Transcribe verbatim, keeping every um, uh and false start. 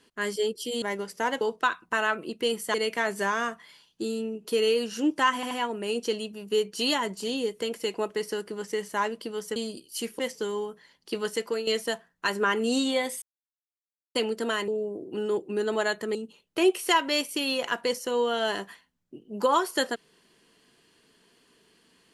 A gente vai gostar, ou pa parar e pensar em querer casar, em querer juntar realmente ali, viver dia a dia, tem que ser com uma pessoa que você sabe que você se for pessoa, que você conheça as manias, tem muita mania o no o meu namorado também tem que saber se a pessoa gosta tam